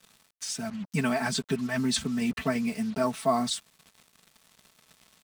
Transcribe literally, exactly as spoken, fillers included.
It's, um, you know, it has a good memories for me playing it in Belfast.